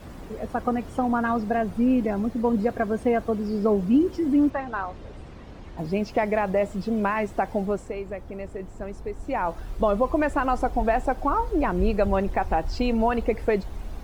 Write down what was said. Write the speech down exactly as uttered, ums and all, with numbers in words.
essa conexão Manaus-Brasília. Muito bom dia para você e a todos os ouvintes e internautas. A gente que agradece demais estar com vocês aqui nessa edição especial. Bom, eu vou começar a nossa conversa com a minha amiga Mônica Tati. Mônica, que foi